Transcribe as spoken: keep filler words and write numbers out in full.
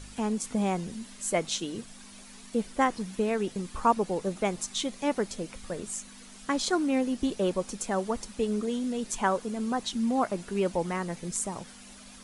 "And then," said she, "if that very improbable event should ever take place, I shall merely be able to tell what Bingley may tell in a much more agreeable manner himself.